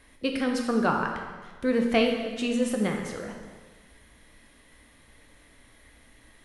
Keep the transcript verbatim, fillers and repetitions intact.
It comes from God, through the faith of Jesus of Nazareth.